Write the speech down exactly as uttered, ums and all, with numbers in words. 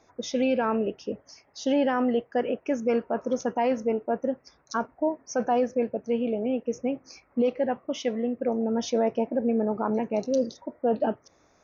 श्री राम लिखिए। श्री राम लिखकर इक्कीस बेलपत्र, सत्ताईस बेलपत्र, आपको सत्ताईस बेलपत्र ही लेने, इक्कीस नहीं, लेकर आपको शिवलिंग पर ओम नमः शिवाय कहकर अपनी मनोकामना कहते हुए उसको